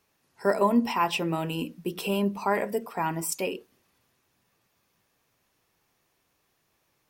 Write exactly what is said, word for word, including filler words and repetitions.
Her own patrimony became part of the Crown estate.